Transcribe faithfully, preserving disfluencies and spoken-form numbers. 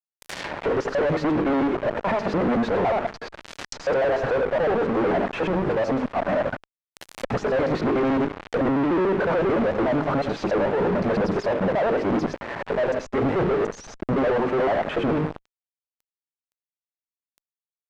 It's actually the fastest moving light. So that's the whole reaction that doesn't matter. It's actually the new code that the unconscious level of the psychologies that stimulates the reaction.